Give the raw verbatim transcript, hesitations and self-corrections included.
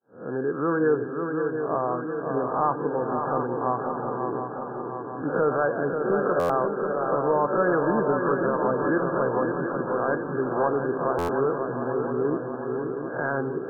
I mean, it really is, really is uh, an impossible becoming possible. Because I, I think about, uh, well, I'll tell you a reason, for example, I did play one sixty-five, because they wanted to try to do it, and they knew. And